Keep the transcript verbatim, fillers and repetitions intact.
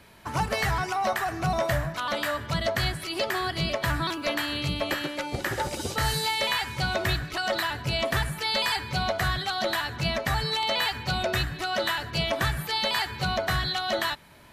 आयो परदेसी मोरे आंगणे, बोले तो मिठो लागे हंसे तो बालो लागे, बोले तो मिठो लागे हंसे तो बालो लागे।